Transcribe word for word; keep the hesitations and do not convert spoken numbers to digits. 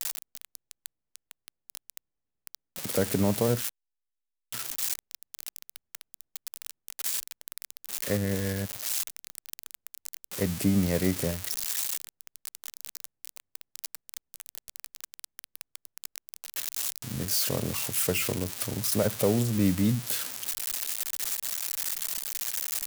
متأكد ان هو طاير؟ آه، اديني يا ريت يعني. نسر ولا الخفاش ولا الطاووس؟ لا الطاووس بيبيض.